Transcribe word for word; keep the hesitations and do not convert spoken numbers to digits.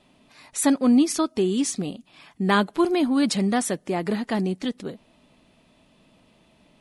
सन उन्नीस सौ तेईस में नागपुर में हुए झंडा सत्याग्रह का नेतृत्व